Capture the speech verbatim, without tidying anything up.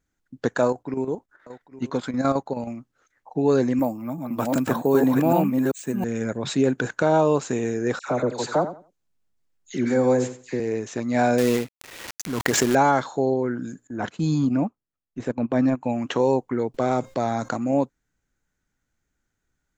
pescado crudo y cocinado con jugo de limón, ¿no? Con bastante jugo de limón, se le rocía el pescado, se deja reposar y luego este, se añade lo que es el ajo, el ají, ¿no? Y se acompaña con choclo, papa, camote.